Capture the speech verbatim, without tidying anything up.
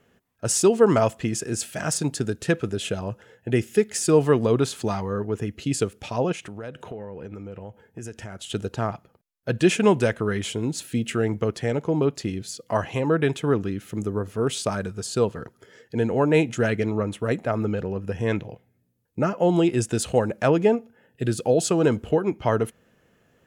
A silver mouthpiece is fastened to the tip of the shell, and a thick silver lotus flower with a piece of polished red coral in the middle is attached to the top. Additional decorations featuring botanical motifs are hammered into relief from the reverse side of the silver, and an ornate dragon runs right down the middle of the handle. Not only is this horn elegant, it is also an important part of